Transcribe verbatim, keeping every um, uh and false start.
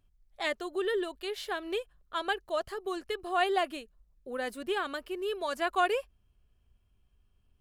এতগুলো লোকের সামনে আমার কথা বলতে ভয় লাগে। ওরা যদি আমাকে নিয়ে মজা করে?